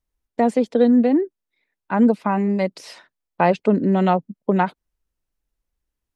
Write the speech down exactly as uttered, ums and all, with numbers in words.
dass ich drin bin. Angefangen mit drei Stunden nur noch pro Nacht